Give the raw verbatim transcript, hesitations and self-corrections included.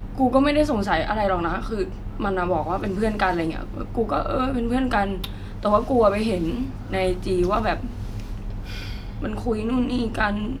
กูก็ไม่ได้สงสัยอะไรหรอกนะคือมันนะบอกว่าเป็นเพื่อนกันอะไรเงี้ยกูก็เออเป็นเพื่อนกันแต่ว่ากูไปเห็นในจีว่าแบบมันคุยนู่นนี่กัน